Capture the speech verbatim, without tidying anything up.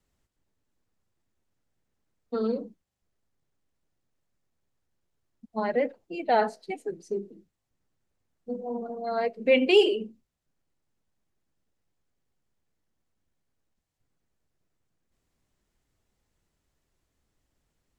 हम्म। भारत की राष्ट्रीय सब्जी। अ, भिंडी।